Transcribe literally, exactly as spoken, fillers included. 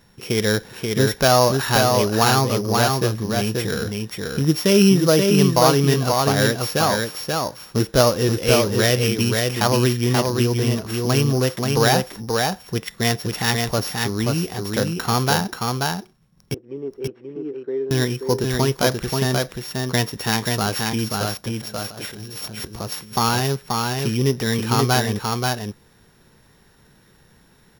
Hater, hater. This spell this has spell a wild, a wild, aggressive, aggressive nature. nature. You could say he's you like say the embodiment, like the embodiment of, fire of fire itself. This spell is this a red beast, red cavalry unit wielding flame lick breath, breath, which grants which attack plus three at start combat. Combat. If unit H P is greater than or equal to twenty-five percent, grants attack slash speed slash speed slash resistance plus five five. The unit during combat and combat and